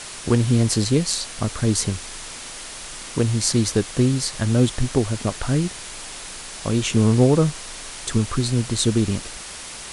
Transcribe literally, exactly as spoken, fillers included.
When he answers yes, I praise him. When he sees that these and those people have not paid, I issue an order to imprison the disobedient.